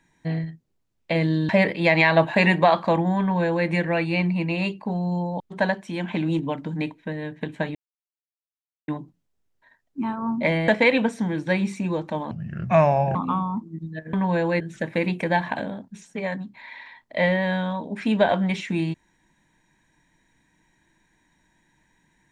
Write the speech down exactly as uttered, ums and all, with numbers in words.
البحير يعني على بحيرة بقى قارون ووادي الريان هناك، وثلاث أيام حلوين برضو هناك في في الفيوم. اه. آه، سفاري بس مش زي سيوة طبعا. اه. يعني اه. ووادي سفاري كده ح- بس يعني. آه، وفي بقى بنشوي